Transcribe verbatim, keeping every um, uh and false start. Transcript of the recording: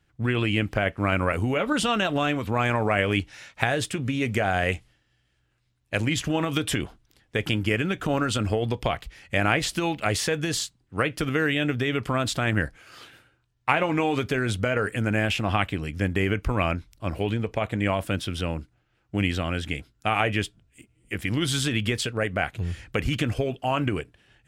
really impact Ryan O'Reilly. Whoever's on that line with Ryan O'Reilly has to be a guy, at least one of the two, that can get in the corners and hold the puck. And I still, I said this right to the very end of David Perron's time here. I don't know that there is better in the National Hockey League than David Perron on holding the puck in the offensive zone when he's on his game. I just, if he loses it, he gets it right back. Mm. But he can hold on to it.